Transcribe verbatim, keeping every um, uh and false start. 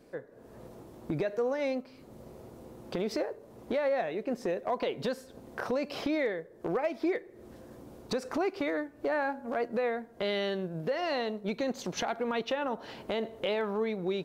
You get the link. Can you see it? Yeah, yeah, you can see it. Okay, just click here, right here. Just click here, yeah, right there. And then you can subscribe to my channel, and every week